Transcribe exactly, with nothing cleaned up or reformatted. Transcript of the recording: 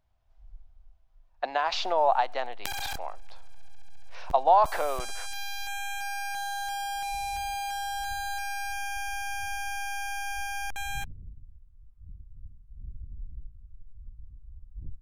A national identity was formed. A law code